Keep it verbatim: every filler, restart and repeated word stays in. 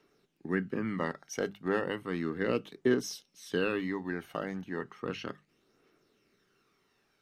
Remember that wherever your heart is, there you will find your treasure.